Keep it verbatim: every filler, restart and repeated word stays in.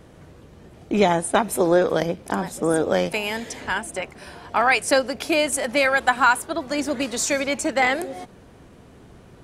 Yes, absolutely. Absolutely. Fantastic. All right, so the kids there at the hospital, these will be distributed to them?